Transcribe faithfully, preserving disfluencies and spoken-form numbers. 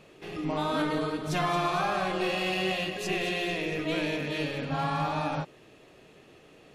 मानो